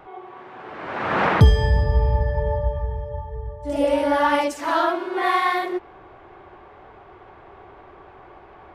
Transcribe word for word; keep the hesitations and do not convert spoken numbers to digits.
Daylight come and